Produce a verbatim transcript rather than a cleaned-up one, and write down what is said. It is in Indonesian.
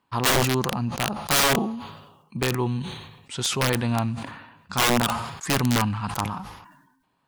Kalau jujur anta tahu belum sesuai dengan kehendak firman hatala.